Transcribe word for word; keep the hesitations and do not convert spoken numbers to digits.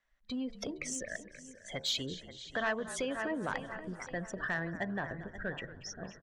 "Do you think, sir," said she, "that I would save my life at the expense of hiring another to perjure himself?